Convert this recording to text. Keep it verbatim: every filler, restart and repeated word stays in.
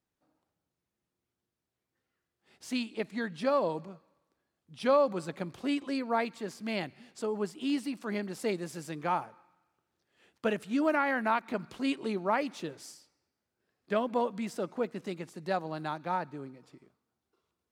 See, if you're Job, Job was a completely righteous man, so it was easy for him to say this isn't God. But if you and I are not completely righteous, don't be so quick to think it's the devil and not God doing it to you.